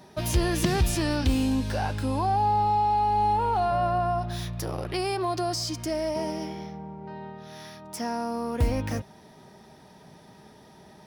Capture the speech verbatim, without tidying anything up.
続輪郭を取り戻して倒れか